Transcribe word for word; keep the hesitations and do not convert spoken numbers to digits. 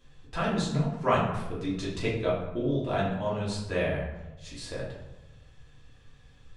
"Time is not ripe for thee to take up all thine honours there," she said.